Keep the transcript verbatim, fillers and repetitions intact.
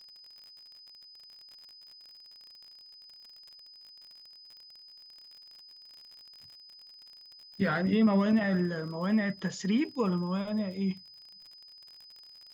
يعني ايه موانع ال- موانع التسريب ولا موانع ايه؟